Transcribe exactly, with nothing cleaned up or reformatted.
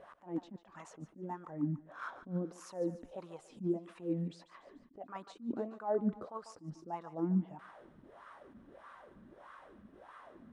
that I checked myself remembering all absurd, piteous human fears, that my too unguarded closeness might alarm him.